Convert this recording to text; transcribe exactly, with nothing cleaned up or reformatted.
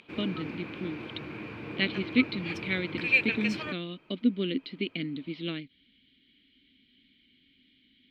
abundantly proved that his victims carried the disfiguring scar of the bullet to the end of his life.